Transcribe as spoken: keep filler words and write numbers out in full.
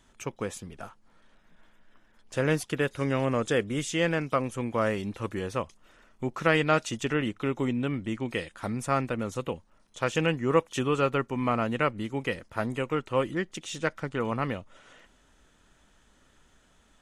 촉구했습니다. 젤렌스키 대통령은 어제 미 씨엔엔 방송과의 인터뷰에서 우크라이나 지지를 이끌고 있는 미국에 감사한다면서도 자신은 유럽 지도자들뿐만 아니라 미국에 반격을 더 일찍 시작하길 원하며